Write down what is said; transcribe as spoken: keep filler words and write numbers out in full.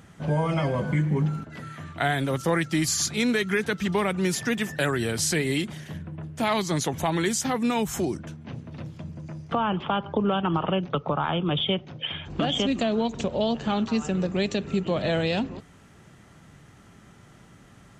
all our people. And authorities in the Greater Pibor administrative area say thousands of families have no food. Last week I walked to all counties in the Greater Pibor area.